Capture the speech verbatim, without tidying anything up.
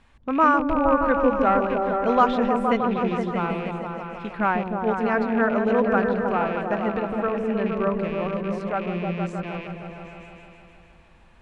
Mamma, poor crippled darling, Elisha has sent you these flowers, he cried, holding out to her a little bunch of flowers that had been frozen and broken while he was struggling in the snow.